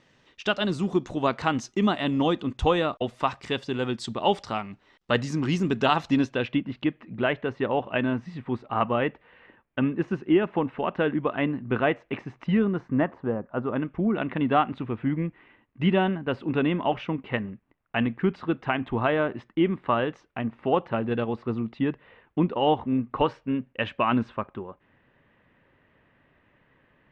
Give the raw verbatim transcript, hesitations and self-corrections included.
Statt eine Suche pro Vakanz immer erneut und teuer auf Fachkräftelevel zu beauftragen, bei diesem Riesenbedarf, den es da stetig gibt, gleicht das ja auch einer Sisyphus-Arbeit, ähm, ist es eher von Vorteil, über ein bereits existierendes Netzwerk, also einen Pool an Kandidaten zu verfügen, die dann das Unternehmen auch schon kennen. Eine kürzere Time to Hire ist ebenfalls ein Vorteil, der daraus resultiert und auch ein Kostenersparnisfaktor.